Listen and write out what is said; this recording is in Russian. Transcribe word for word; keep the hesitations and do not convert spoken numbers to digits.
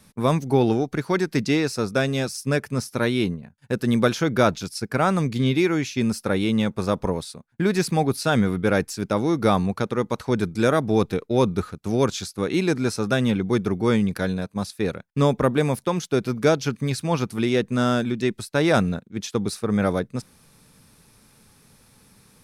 Вам в голову приходит идея создания снэк-настроения. Это небольшой гаджет с экраном, генерирующий настроение по запросу. Люди смогут сами выбирать цветовую гамму, которая подходит для работы, отдыха, творчества или для создания любой другой уникальной атмосферы. Но проблема в том, что этот гаджет не сможет влиять на людей постоянно, ведь чтобы сформировать настроение,